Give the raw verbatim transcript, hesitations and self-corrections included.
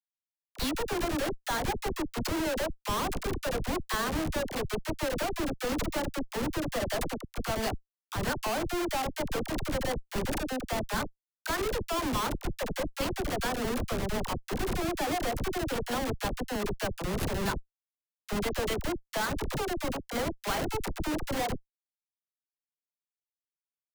இதை தொடர்ந்து தரப்பட்ட புகையோட பாஸ்போர்ட் படத்தை அமேசான்ல விட்டு போறதா ஒரு பேச்சு பார்த்து போட்டிருக்கிறதா சொல்லிருக்காங்க. ஆனா ஆல்ரெடி டேரக்டர் ப்ரொடியூஸ் பண்ற புதுசா கண்டிப்பா மாஸ்டர் படத்தை தேட்டர்ல தான் ரிலீஸ் பண்ணணும் அப்படின்னு சொல்லிட்டால ரசிகர்களுக்கெல்லாம் ஒரு தப்பத்தை இருக்கு அப்படின்னு சொல்லலாம். இதை தொடர்ந்து காந்தியோட படத்துல வைரஸ்